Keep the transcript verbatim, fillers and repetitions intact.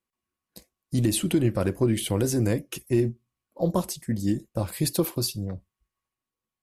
Il est soutenu par les productions Lazenec et en particulier par Christophe Rossignon.